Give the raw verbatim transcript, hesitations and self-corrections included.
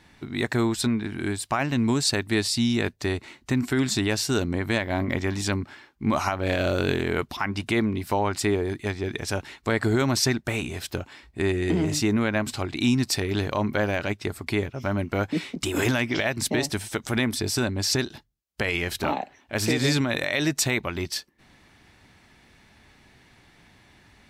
Jeg kan jo sådan øh, spejle den modsat ved at sige, at øh, den følelse, jeg sidder med hver gang, at jeg ligesom har været øh, brændt igennem i forhold til, jeg, jeg, altså, hvor jeg kan høre mig selv bagefter. Øh, mm. Jeg siger, nu er jeg nærmest holdt ene tale om, hvad der er rigtigt og forkert, og hvad man bør. Det er jo heller ikke verdens bedste fornemmelse, jeg sidder med selv bagefter. Nej, altså det er ligesom, at alle taber lidt.